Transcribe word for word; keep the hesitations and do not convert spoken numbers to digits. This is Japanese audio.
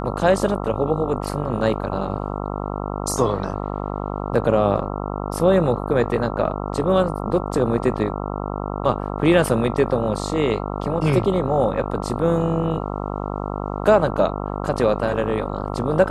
まあ、会社だったらほぼほぼそんなのないから、そうだね。だから、そういうのも含めて、なんか、自分はどっちが向いてるという、まあ、フリーランスは向いてると思うし、気持ち的にも、やっぱ自分がなんか価値を与えられるような、自分だ